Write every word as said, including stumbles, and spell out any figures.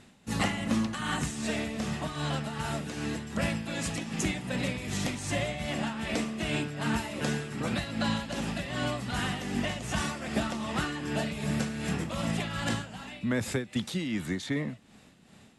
And I said, what about Breakfast at Tiffany's? She said, I think I remember the film, and as I recall, I think we both kind of like. Με θετική είδηση,